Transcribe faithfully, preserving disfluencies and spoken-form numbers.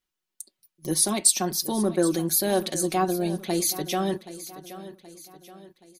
The site's transformer building served as a gathering place for giant